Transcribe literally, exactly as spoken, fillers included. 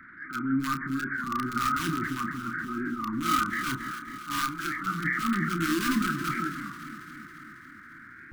that we want to make sure that our elders want to make sure that you're aware of. So um, the, the sermon's going to be a little bit different